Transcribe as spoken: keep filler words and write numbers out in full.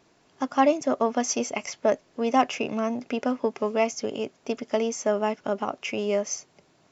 according to overseas experts without treatment people who progress to it typically survive about three years